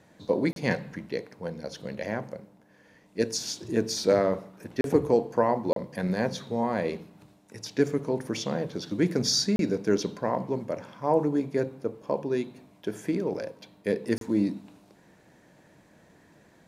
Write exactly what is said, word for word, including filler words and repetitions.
but we can't predict when that's going to happen. It's, it's uh, a difficult problem, and that's why it's difficult for scientists, because we can see that there's a problem, but how do we get the public to feel it? If we,